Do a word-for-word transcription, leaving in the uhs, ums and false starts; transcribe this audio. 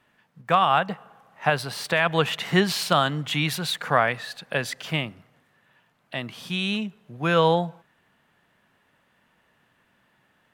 God has established his Son, Jesus Christ, as king, and he will